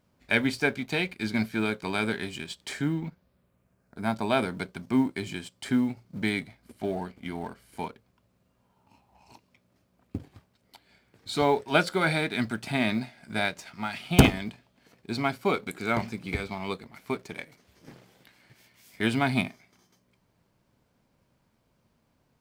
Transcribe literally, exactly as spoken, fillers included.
Every step you take is going to feel like the leather is just too, or not the leather, but the boot is just too big for your foot. So let's go ahead and pretend that my hand is my foot, because I don't think you guys want to look at my foot today. Here's my hand.